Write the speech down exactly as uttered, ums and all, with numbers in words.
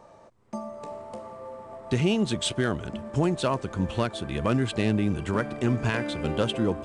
Dehaene's experiment points out the complexity of understanding the direct impacts of industrial